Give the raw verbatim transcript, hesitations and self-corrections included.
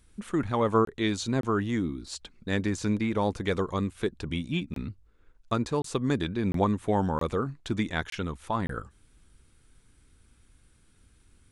Fruit, however, is never used, and is indeed altogether unfit to be eaten, until submitted in one form or other to the action of fire.